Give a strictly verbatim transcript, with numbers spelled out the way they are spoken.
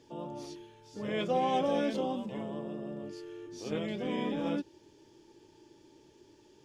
With all eyes on you, say the